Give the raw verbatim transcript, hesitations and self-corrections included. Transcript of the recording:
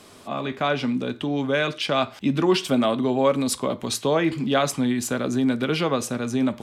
Ali kažem da je tu veća i društvena odgovornost koja postoji, jasno i sa razine država, sa razine